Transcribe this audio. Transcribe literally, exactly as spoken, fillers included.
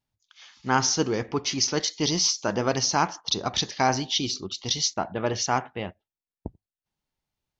Následuje po čísle čtyři sta devadesát tři a předchází číslu čtyři sta devadesát pět.